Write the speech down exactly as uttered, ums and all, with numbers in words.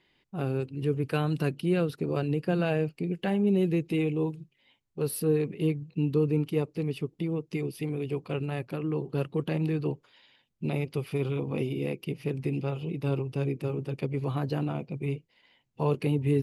अ, जो भी काम था किया, उसके बाद निकल आए, क्योंकि टाइम ही नहीं देते ये लोग। बस एक दो दिन की हफ्ते में छुट्टी होती है, उसी में जो करना है कर लो, घर को टाइम दे दो। नहीं तो फिर वही है कि फिर दिन भर इधर उधर इधर उधर, कभी वहां जाना, कभी और कहीं भेज